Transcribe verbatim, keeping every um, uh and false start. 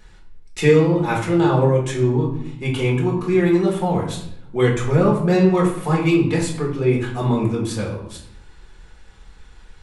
till, after an hour or two, he came to a clearing in the forest, where twelve men were fighting desperately among themselves.